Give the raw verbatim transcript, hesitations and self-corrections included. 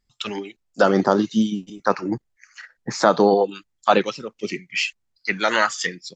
noi, da Mentality Tattoo, è stato fare cose troppo semplici, che là non ha senso.